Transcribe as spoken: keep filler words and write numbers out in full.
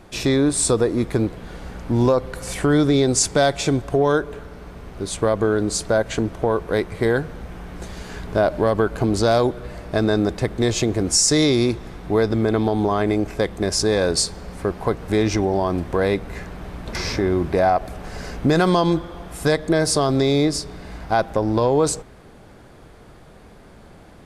Shoes so that you can look through the inspection port, this rubber inspection port right here. That rubber comes out, and then the technician can see where the minimum lining thickness is for quick visual on brake shoe depth. Minimum thickness on these at the lowest